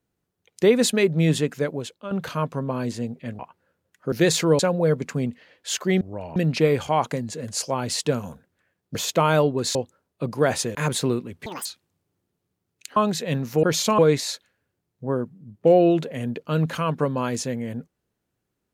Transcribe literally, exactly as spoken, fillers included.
Davis made music that was uncompromising and raw. Her visceral, somewhere between screaming raw and Jay Hawkins and Sly Stone. Her style was so aggressive, absolutely pure. Songs and her voice were bold and uncompromising and